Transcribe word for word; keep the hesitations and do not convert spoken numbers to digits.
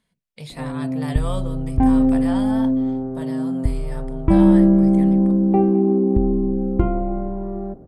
Ella aclaró dónde estaba parada, para dónde apuntaba en cuestiones